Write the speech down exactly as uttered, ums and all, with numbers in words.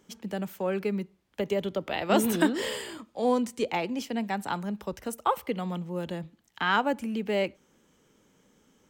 mit einer Folge, mit, bei der du dabei warst mhm. und die eigentlich für einen ganz anderen Podcast aufgenommen wurde. Aber die liebe